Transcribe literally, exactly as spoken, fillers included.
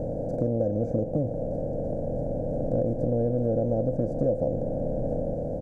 Kun nærme slutten. Det er ikke noe jeg vil gjøre med det første i hvert fall.